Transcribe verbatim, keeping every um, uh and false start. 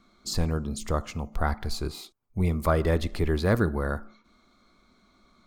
centered instructional practices. We invite educators everywhere